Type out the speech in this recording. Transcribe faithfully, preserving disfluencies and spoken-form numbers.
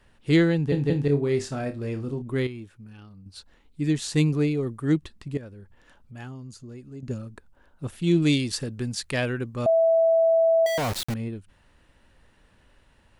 Here and then in the wayside lay little grave mounds, either singly or grouped together, mounds lately dug. A few leaves had been scattered above, cloths made of